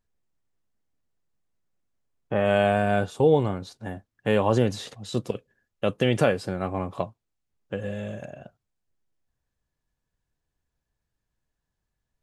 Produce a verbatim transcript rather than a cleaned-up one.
えー、そうなんですね。えー、初めて知った。ちょっとやってみたいですね、なかなか。えー